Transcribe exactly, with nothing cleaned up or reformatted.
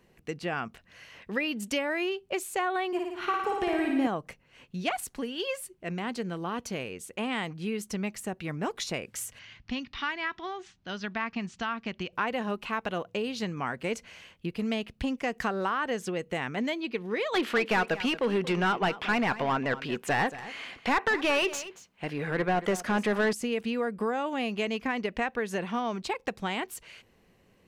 The Jump. Reed's Dairy is selling huckleberry milk. Yes, please. Imagine the lattes and used to mix up your milkshakes. Pink pineapples, those are back in stock at the Idaho Capital Asian Market. You can make pinka coladas with them. And then you could really freak, freak out the people, out the people who do not like pineapple on their pizza. Peppergate. Have you heard about this controversy? If you are growing any kind of peppers at home, check the plants.